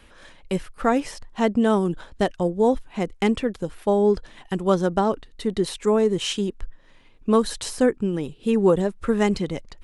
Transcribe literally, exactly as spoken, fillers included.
If Christ had known that a wolf had entered the fold and was about to destroy the sheep, most certainly he would have prevented it.